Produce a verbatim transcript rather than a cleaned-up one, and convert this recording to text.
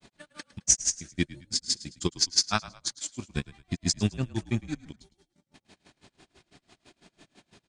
sobre os atos que estão sendo ofendidos.